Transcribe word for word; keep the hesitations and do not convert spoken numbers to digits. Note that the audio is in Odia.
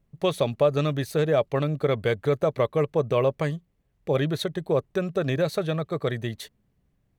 ଉପସମ୍ପାଦନ ବିଷୟରେ ଆପଣଙ୍କର ବ୍ୟଗ୍ରତା ପ୍ରକଳ୍ପ ଦଳ ପାଇଁ ପରିବେଶଟିକୁ ଅତ୍ୟନ୍ତ ନିରାଶାଜନକ କରିଦେଇଛି।